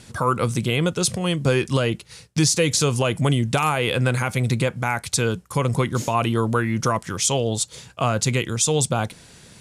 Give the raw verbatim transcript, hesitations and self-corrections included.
part of the game at this point, but like the stakes of like when you die and then having to get back to quote unquote your body or where you drop your souls uh, to get your souls back.